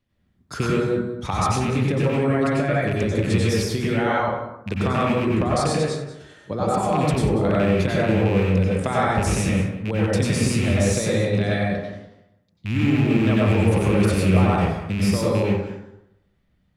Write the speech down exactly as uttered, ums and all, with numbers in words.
could possibly get their voting rights back if they could just figure out the convoluted process. Well, I fall into a category of the five percent where Tennessee has said that you will never vote for the rest of your life. And so